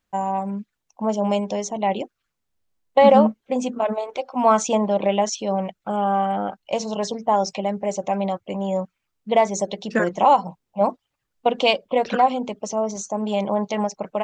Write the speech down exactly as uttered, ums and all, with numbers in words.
am, como ese aumento de salario, pero Ujú. principalmente como haciendo relación a esos resultados que la empresa también ha obtenido gracias a tu equipo de Claro, trabajo, ¿no? Porque creo que la claro. gente pues a veces también, o en temas